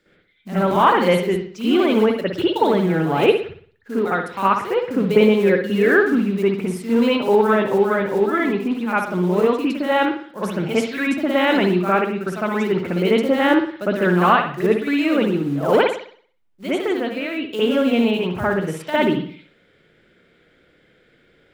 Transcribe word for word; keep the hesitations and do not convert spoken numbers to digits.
And a lot of this is dealing with the people in your life who are toxic, who've been in your ear, who you've been consuming over and over and over, and you think you have some loyalty to them or some history to them, and you've got to be for some reason committed to them, but they're not good for you and you know it. This is a very alienating part of the study.